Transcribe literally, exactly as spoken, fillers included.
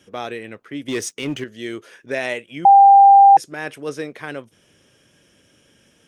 about it in a previous interview that you this match wasn't kind of